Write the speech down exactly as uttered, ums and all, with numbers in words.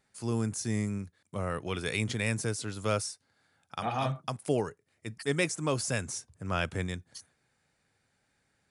influencing, or what is it, ancient ancestors of us. I'm, uh-huh. I'm, I'm for it. it. It makes the most sense, in my opinion.